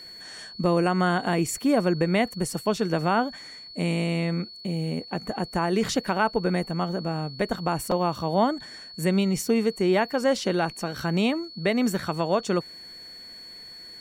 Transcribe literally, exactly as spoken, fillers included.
בעולם העסקי, אבל באמת, בסופו של דבר, התהליך שקרה פה באמת, אמרת, בטח בעשור האחרון, זה מין ניסוי וטעייה כזה של הצרכנים, בין אם זה חברות שלא